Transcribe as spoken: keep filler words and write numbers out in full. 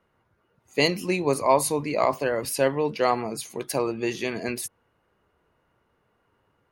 Findley was also the author of several dramas for television and stage.